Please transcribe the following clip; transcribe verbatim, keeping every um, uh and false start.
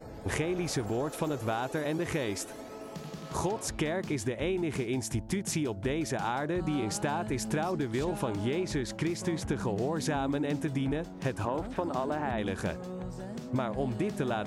Evangelische woord van het water en de geest. Gods kerk is de enige institutie op deze aarde die in staat is trouw de wil van Jezus Christus te gehoorzamen en te dienen, het hoofd van alle heiligen. Maar om dit te laten